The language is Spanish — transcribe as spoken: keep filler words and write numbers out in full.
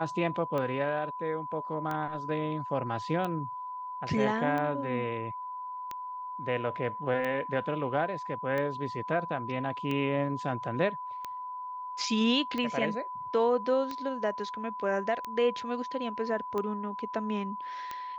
más tiempo podría darte un poco más de información acerca Claro. de, de lo que puede, de otros lugares que puedes visitar también aquí en Santander. Sí, ¿Te Cristian, parece? todos los datos que me puedas dar. De hecho, me gustaría empezar por uno que también